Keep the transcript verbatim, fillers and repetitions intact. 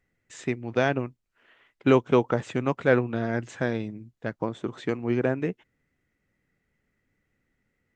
se mudaron, lo que ocasionó, claro, una alza en la construcción muy grande.